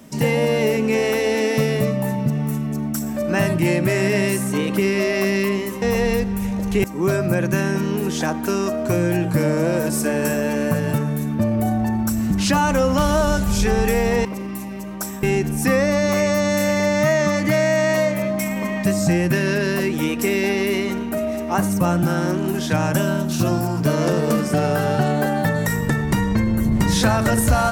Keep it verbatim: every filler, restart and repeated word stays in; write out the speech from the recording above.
Өмірдің шаттық күлкісі жарылып жүрек етсе де түседі екен аспанның жарық жұлдызы шағырса